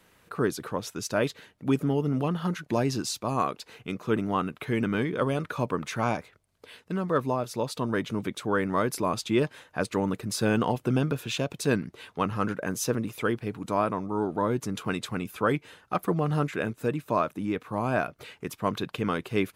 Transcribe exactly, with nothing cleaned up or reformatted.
Crews across the state with more than one hundred blazes sparked, including one at Coonamoo around Cobram Track. The number of lives lost on regional Victorian roads last year has drawn the concern of the member for Shepparton. one hundred seventy-three people died on rural roads in twenty twenty-three, up from one hundred thirty-five the year prior. It's prompted Kim O'Keefe